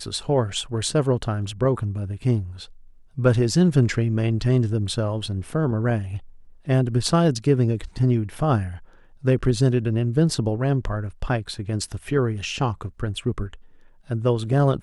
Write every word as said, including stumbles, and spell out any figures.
His horse were several times broken by the kings, but his infantry maintained themselves in firm array, and besides giving a continued fire, they presented an invincible rampart of pikes against the furious shock of Prince Rupert, and those gallant